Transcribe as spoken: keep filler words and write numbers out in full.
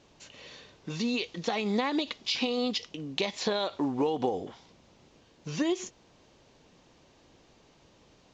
The Dynamic Change Getter Robo. This